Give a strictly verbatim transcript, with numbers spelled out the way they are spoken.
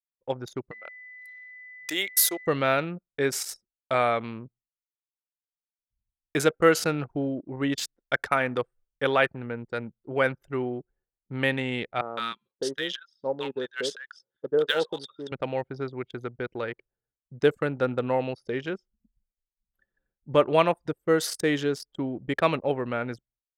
of the Superman. The Superman is um is a person who reached a kind of enlightenment and went through many um stages. Normally there's six, but there's also the three metamorphoses, which is a bit like different than the normal stages. But one of the first stages to become an Overman is